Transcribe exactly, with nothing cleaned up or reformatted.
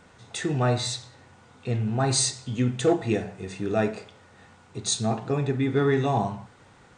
two mice in Mice Utopia, if you like. It's not going to be very long.